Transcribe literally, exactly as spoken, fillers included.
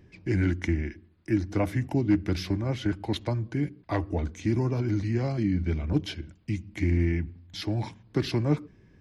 en el que el tráfico de personas es constante a cualquier hora del día y de la noche, y que son personas